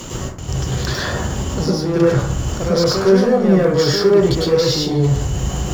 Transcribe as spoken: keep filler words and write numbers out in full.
Сбер, расскажи мне о большой реке России.